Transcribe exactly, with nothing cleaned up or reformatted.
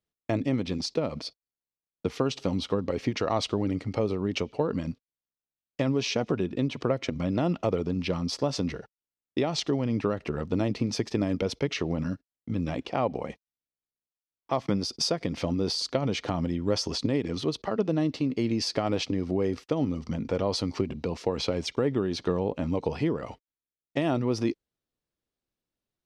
and Imogen Stubbs, the first film scored by future Oscar-winning composer Rachel Portman, and was shepherded into production by none other than John Schlesinger, the Oscar-winning director of the nineteen sixty-nine Best Picture winner, Midnight Cowboy. Hoffman's second film, the Scottish comedy Restless Natives, was part of the nineteen eighties Scottish New Wave film movement that also included Bill Forsyth's Gregory's Girl and Local Hero, and was the